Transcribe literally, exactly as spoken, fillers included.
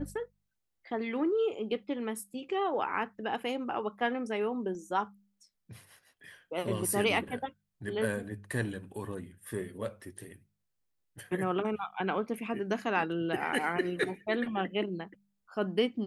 خلوني جبت المستيكة وقعدت بقى فاهم بقى وبتكلم زيهم بالظبط خلاص يا بطريقة كده. لولا، نبقى لازم. نتكلم قريب في وقت تاني. انا والله انا انا قلت في حد دخل على ال- على المكالمة غيرنا. خضتني.